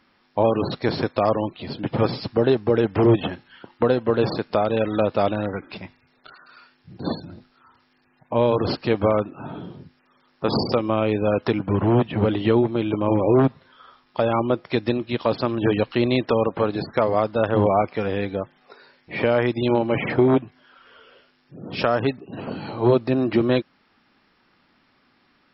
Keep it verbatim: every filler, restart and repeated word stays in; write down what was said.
और उसके सितारों की, इसमें बस बड़े बड़े बुरुज हैं, बड़े बड़े सितारे अल्लाह ताला ने रखे। और उसके बाद अस्समाई ज़ातिल बुरूज वल यौमिल मौऊद, क़यामत के दिन की कसम जो यकीनी तौर पर जिसका वादा है वो आके रहेगा। शाहिदी व मशहूद, शाहिद वो दिन जुमे